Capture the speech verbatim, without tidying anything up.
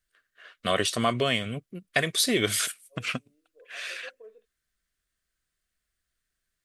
Na hora de tomar banho, não, era impossível.